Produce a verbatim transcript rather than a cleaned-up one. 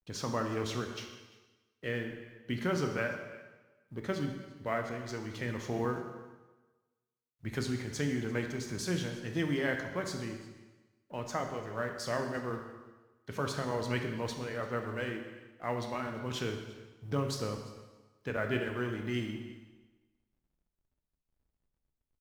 Can somebody else rich? And because of that, because we buy things that we can't afford, because we continue to make this decision, and then we add complexity on top of it, right? So I remember the first time I was making the most money I've ever made, I was buying a bunch of dumb stuff that I didn't really need.